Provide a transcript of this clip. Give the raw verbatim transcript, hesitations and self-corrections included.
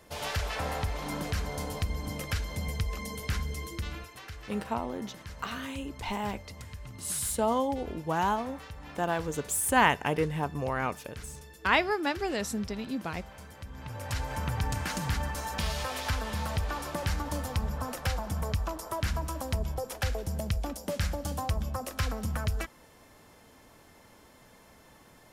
In college, I packed so well that I was upset I didn't have more outfits. I remember this, and didn't you buy?